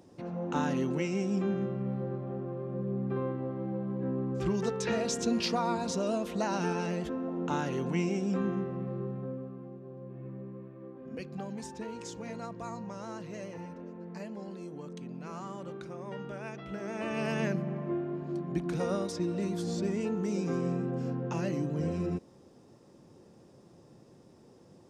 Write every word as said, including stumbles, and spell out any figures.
I win through the tests and trials of life. I win. Make no mistakes when I bow my head. I'm only working out a comeback plan. Because He lives in me, I win.